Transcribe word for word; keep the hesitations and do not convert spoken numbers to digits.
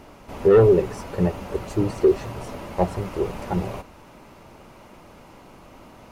Rail links connect the two stations, passing through a tunnel.